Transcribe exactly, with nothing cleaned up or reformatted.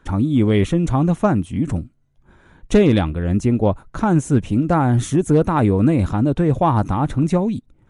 场意味深长的饭局中，这两个人经过看似平淡实则大有内涵的对话达成交易，